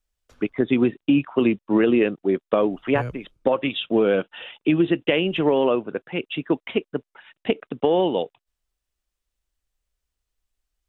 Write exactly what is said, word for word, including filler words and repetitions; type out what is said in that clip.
because he was equally brilliant with both. He had yep. this body swerve. He was a danger all over the pitch. He could kick the pick the ball up.